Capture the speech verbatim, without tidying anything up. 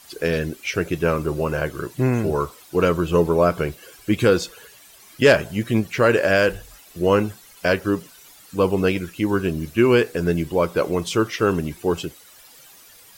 and shrink it down to one ad group mm. for whatever's overlapping. Because, yeah, you can try to add one ad group level negative keyword and you do it, and then you block that one search term and you force it